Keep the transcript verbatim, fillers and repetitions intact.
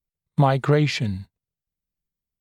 migration